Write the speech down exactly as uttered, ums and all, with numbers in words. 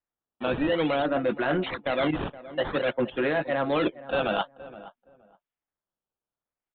Masia anomenada també Plans, que abans de ser reconstruïda era molt de medar.